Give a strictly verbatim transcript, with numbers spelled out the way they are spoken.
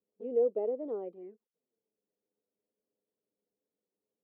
You know better than I do.